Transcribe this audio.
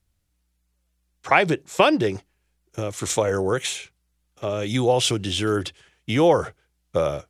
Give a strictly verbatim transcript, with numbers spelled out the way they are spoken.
private funding uh, for fireworks, uh, you also deserved your uh,